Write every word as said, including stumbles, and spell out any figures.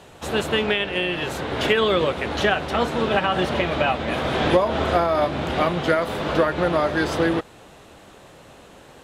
This thing, man, and it is killer looking. Jeff, tell us a little bit how this came about, man. Well, um, I'm Jeff Drugman, obviously.